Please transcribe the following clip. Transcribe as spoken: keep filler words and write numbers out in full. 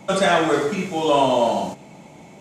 Time where people um